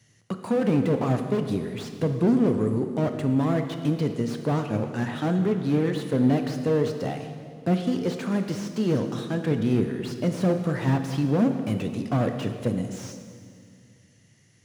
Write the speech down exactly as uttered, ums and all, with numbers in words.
According to our figures, the Boolaroo ought to march into this grotto a hundred years from next Thursday. But he is trying to steal a hundred years, and so perhaps he won't enter the Arch of Finis.